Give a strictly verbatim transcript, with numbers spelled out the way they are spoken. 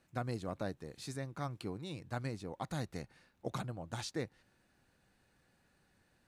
ダメージを与えて、自然環境にダメージを与えて、お金も出して